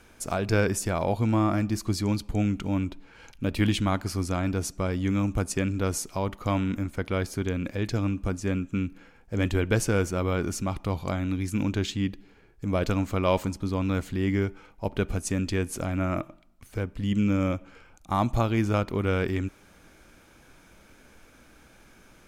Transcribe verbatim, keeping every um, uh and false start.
Das Alter ist ja auch immer ein Diskussionspunkt und natürlich mag es so sein, dass bei jüngeren Patienten das Outcome im Vergleich zu den älteren Patienten eventuell besser ist, aber es macht doch einen Riesenunterschied im weiteren Verlauf, insbesondere Pflege, ob der Patient jetzt eine verbliebene Armparese hat oder eben